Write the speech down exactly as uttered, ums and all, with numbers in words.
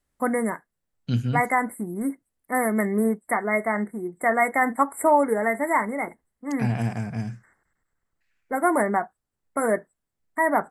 คนหนึ่งอะอือฮึรายการผี เออเหมือนมีจัดรายการผีจัดรายการทอล์กโชว์หรืออะไรสักอย่างนี่แหละอืมอ่าอ่าอ่าอ่าแล้วก็เหมือนแบบเปิดให้แบบ